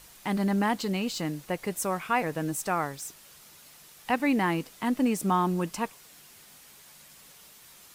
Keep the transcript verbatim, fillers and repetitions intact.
and an imagination that could soar higher than the stars. Every night, Anthony's mom would text